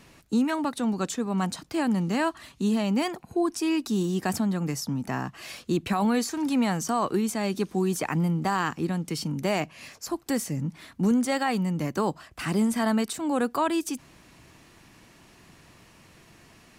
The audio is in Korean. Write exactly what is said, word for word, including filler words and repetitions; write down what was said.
이명박 정부가 출범한 첫 해였는데요. 이 해에는 호질기이가 선정됐습니다. 이 병을 숨기면서 의사에게 보이지 않는다 이런 뜻인데 속뜻은 문제가 있는데도 다른 사람의 충고를 꺼리지